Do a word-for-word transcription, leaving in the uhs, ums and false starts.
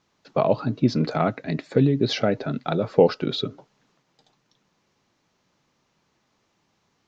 Es war auch an diesem Tag ein völliges Scheitern aller Vorstöße.